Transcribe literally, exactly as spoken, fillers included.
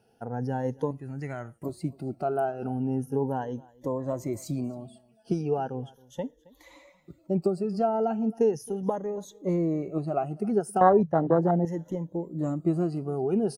Raya de todo, empiezan a llegar prostitutas, ladrones, drogadictos, asesinos, jíbaros, ¿sí? Entonces ya la gente de estos barrios, eh, o sea, la gente que ya estaba habitando allá en ese tiempo, ya empieza a decir, bueno, bueno